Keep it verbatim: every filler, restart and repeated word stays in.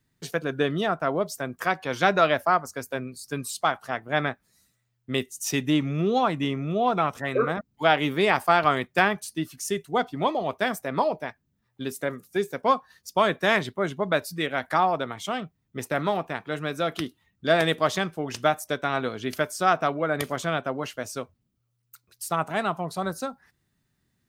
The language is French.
J'ai fait le demi à Ottawa, puis c'était une track que j'adorais faire parce que c'était une, c'était une super track, vraiment. Mais c'est des mois et des mois d'entraînement pour arriver à faire un temps que tu t'es fixé, toi. Puis moi, mon temps, c'était mon temps. C'était, c'était pas, c'est pas un temps, j'ai pas, j'ai pas battu des records de machin, mais c'était mon temps. Puis là, je me dis, OK, là, l'année prochaine, il faut que je batte ce temps-là. J'ai fait ça à Ottawa, l'année prochaine, à Ottawa, je fais ça. Puis tu t'entraînes en fonction de ça.